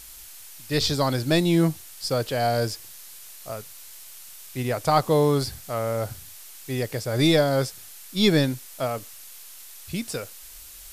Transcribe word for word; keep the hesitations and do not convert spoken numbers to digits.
dishes on his menu, such as uh, birria tacos, uh, birria quesadillas, even uh, pizza.